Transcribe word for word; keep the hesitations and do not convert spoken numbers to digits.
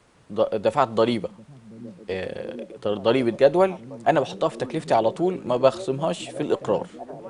دفعت ضريبه ضريبه جدول، انا بحطها في تكلفتي على طول، ما بخصمهاش في الاقرار.